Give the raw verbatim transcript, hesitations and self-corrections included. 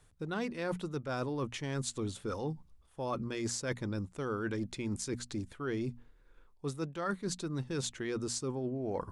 The night after the Battle of Chancellorsville, fought May second and third, eighteen sixty-three, was the darkest in the history of the Civil War.